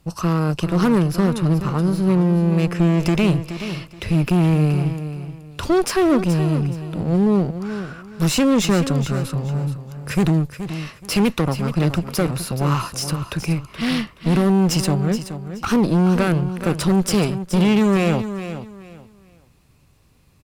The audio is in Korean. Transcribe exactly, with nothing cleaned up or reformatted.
가기도 하면서 저는 박완서 선생님의 글들이 되게 통찰력이 너무 무시무시할 정도여서 그게 너무 재밌더라고요. 그냥 독자로서. 와, 진짜 어떻게 이런 지점을 한 인간, 그러니까 전체 인류의